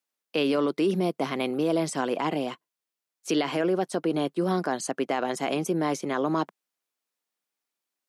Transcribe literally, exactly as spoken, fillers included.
Ei ollut ihme, että hänen mielensä oli äreä, sillä he olivat sopineet Juhan kanssa pitävänsä ensimmäisinä loma